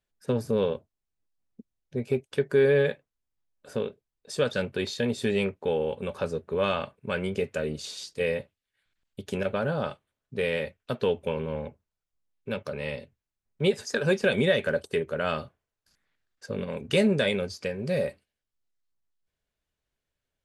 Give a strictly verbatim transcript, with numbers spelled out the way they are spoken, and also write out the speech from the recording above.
そうそう。で、結局、そう、シュワちゃんと一緒に主人公の家族は、まあ、逃げたりしていきながら、で、あと、この、なんかね、み、そしたら、そいつらは未来から来てるから、その、現代の時点で、